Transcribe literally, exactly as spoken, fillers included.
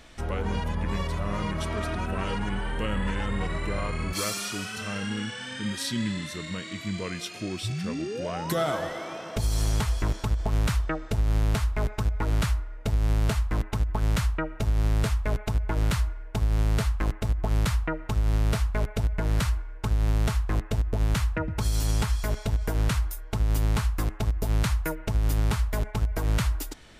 By length giving time, expressed divinely by a man of God, the wrath so timely, in the sinews of my aching body's course to travel blindly. Go!